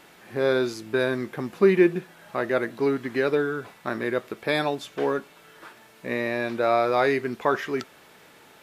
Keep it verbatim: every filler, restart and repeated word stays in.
has been completed. I got it glued together. I made up the panels for it, and uh, I even partially